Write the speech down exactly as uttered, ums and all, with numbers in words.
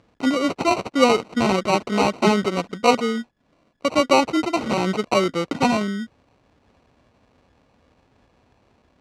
and it was twenty-eight minutes after my finding of the body that I got into the hands of Abel Crane.